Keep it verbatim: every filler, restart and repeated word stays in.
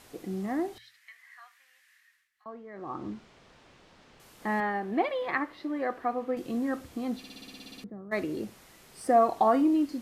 get nourished and healthy all year long. Uh, many actually are probably in your pantry already. So all you need to